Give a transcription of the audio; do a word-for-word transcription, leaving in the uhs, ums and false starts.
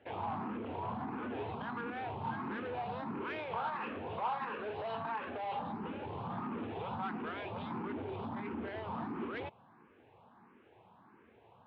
Remember that? Remember that in three? Good luck, Brad. Good luck, Brad. Three.